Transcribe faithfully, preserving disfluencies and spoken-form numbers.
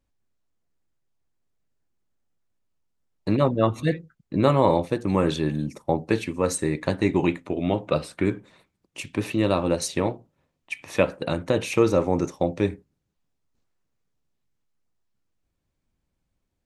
Non, mais en fait, non, non, en fait, moi, j'ai le trompé, tu vois, c'est catégorique pour moi parce que tu peux finir la relation, tu peux faire un tas de choses avant de tromper.